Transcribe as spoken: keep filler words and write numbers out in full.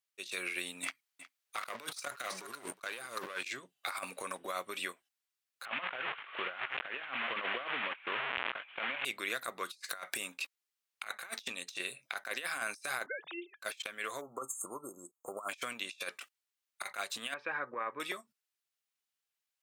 Akabokisi aka bururu kari aha rubaju aha mukono gwa buryo. Kamwe karikutukura kari aha mukono gwa bumosho kashutami ahaiguru y'akabokisi ka pinki. Aka kinekye akari ahansi ahagati kashutamireho obubokisi bubiri obwa nsonda ishatu. Aka kinyaatsi aha gwa buryo